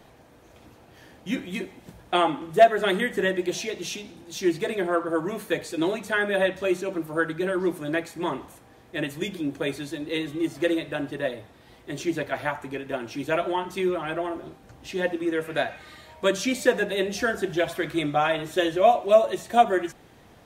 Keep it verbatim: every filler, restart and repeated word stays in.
You, you, um, Deborah's not here today because she had to, she she was getting her her roof fixed, and the only time they had a place open for her to get her roof for the next month, and it's leaking places, and is is getting it done today. And she's like, I have to get it done. She's, I don't want to. I don't want to. She had to be there for that. But she said that the insurance adjuster came by and it says, oh, well, it's covered.